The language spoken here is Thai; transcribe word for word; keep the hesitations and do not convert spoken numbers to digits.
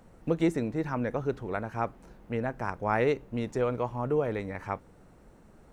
เมื่อกี้สิ่งที่ทำเนี่ยก็คือถูกแล้วนะครับมีหน้ากากไว้มีเจลแอลกอฮอล์ด้วยอะไรเงี้ยครับ